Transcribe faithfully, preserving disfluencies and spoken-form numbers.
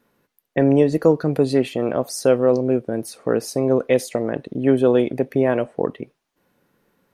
A musical composition of several movements for a single instrument, usually the pianoforte.